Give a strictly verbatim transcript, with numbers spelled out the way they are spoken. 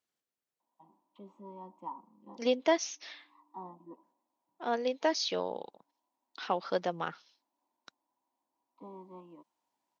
就是要讲 Lintas， 嗯呃 Lintas 有好喝的吗？对对对，有